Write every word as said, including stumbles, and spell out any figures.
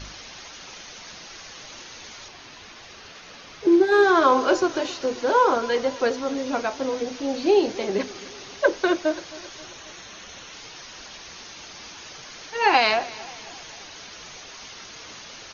Não, eu só tô estudando e depois vou me jogar pelo LinkedIn, entendeu? É,